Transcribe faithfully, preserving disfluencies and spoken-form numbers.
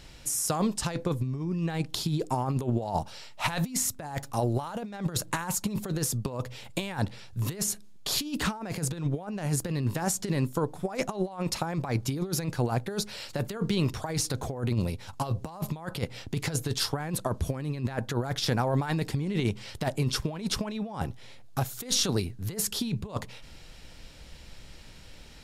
some type of Moon Knight key on the wall. Heavy spec, a lot of members asking for this book, and this key comic has been one that has been invested in for quite a long time by dealers and collectors, that they're being priced accordingly, above market, because the trends are pointing in that direction. I'll remind the community that in twenty twenty-one, officially, this key book